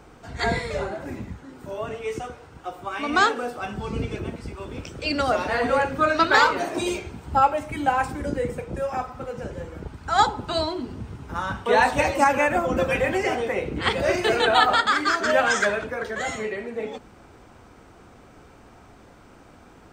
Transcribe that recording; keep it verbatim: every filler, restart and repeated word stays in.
और ये सब अफवाहें हैं, बस अनफॉलो नहीं करना किसी को भी, इग्नोर अनफॉलो। मम्मा इसकी आप इसकी लास्ट वीडियो देख सकते हो, आपको पता चल जाएगा। ओ बूम। हाँ क्या क्या क्या कह रहे हो? फोटो वीडियो नहीं देखते, गलत करके ना वीडियो नहीं देखते।